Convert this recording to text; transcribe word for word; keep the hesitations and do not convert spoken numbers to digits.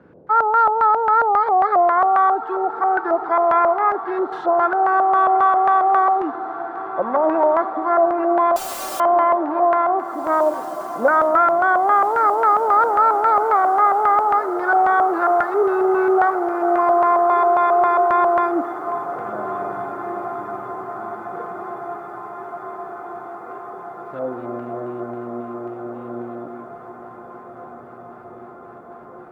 قد قامت الصلاة الله أكبر الله أكبر لا لا لا لا لا لا لا لا إله إلا الله سووا